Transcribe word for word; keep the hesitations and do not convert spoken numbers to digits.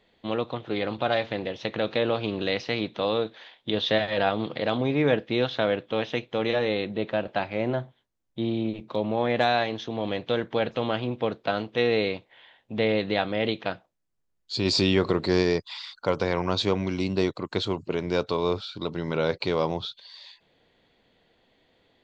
cómo lo construyeron para defenderse, creo que de los ingleses y todo, y o sea, era, un- era muy divertido saber toda esa historia de, de Cartagena y cómo era en su momento el puerto más importante de, de, de América. Sí, sí, yo creo que Cartagena es una ciudad muy linda, yo creo que sorprende a todos la primera vez que vamos.